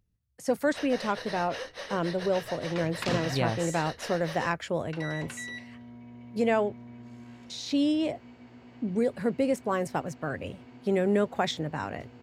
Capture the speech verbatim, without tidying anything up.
So first we had talked about um, the willful ignorance, then I was yes. talking about sort of the actual ignorance. You know, she, re- her biggest blind spot was Bernie, you know, no question about it.